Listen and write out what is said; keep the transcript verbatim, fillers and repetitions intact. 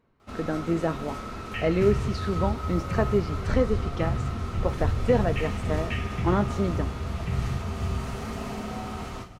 que d'un désarroi. Elle est aussi souvent une stratégie très efficace pour faire taire l'adversaire en l'intimidant.